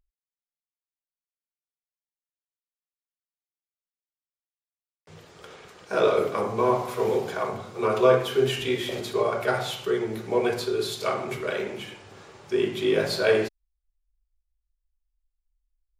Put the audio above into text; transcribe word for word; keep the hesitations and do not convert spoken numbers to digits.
Hello, I'm Mark from Allcam and I'd like to introduce you to our gas spring monitor stand range, the G S A